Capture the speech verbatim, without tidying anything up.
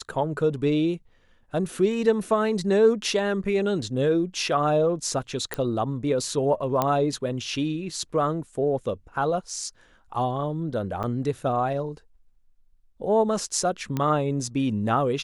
conquered be, and freedom find no champion and no child such as Columbia saw arise when she sprung forth of Pallas, armed and undefiled? Or must such minds be nourished